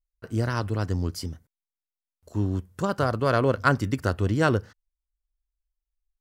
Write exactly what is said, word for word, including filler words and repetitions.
era adulat de mulțime. Cu toată ardoarea lor antidictatorială,